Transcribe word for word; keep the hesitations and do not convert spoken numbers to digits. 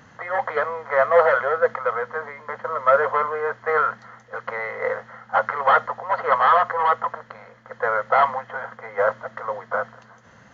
Digo que ya, que ya no salió desde que le rete así, me echan la madre, fue el güey este, el, el que, el, aquel vato, ¿cómo se llamaba aquel vato que, que, que te retaba mucho? Es que ya hasta que lo agüitaste.